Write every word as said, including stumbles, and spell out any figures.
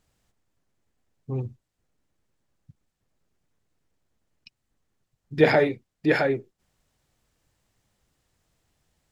مم. دي حقيقة، دي حقيقة.